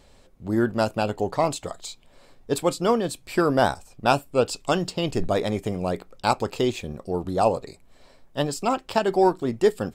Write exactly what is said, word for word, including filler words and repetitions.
weird mathematical constructs. It's what's known as pure math, math that's untainted by anything like application or reality. And it's not categorically different